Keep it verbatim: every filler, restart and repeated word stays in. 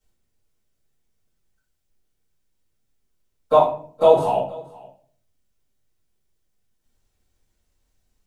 高高考。